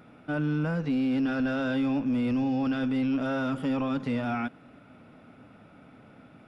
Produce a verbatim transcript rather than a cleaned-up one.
الذين لا يؤمنون بالآخرة